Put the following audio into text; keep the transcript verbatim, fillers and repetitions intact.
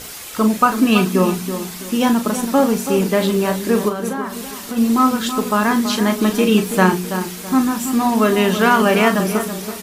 Кому похмелье, Яна просыпалась и, даже не открыв глаза, понимала, что пора начинать материться. Она снова лежала рядом со